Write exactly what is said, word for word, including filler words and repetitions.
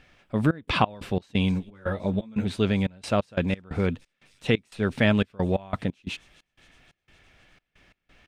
a very powerful scene where a woman who's living in a South Side neighborhood takes her family for a walk, and she